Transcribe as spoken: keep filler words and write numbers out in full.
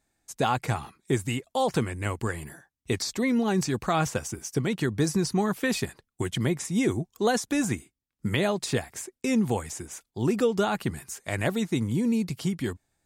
dot com is the ultimate no-brainer. It streamlines your processes to make your business more efficient, which makes you less busy. Mail checks, invoices, legal documents, and everything you need to keep your